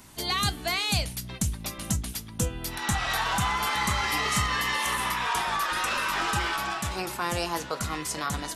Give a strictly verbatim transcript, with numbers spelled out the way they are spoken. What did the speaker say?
La vez. I think Friday has become synonymous